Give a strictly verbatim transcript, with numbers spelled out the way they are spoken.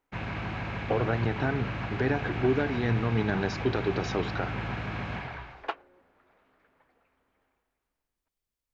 Ordainetan, berak gudarien nominan ezkutatuta zauzka.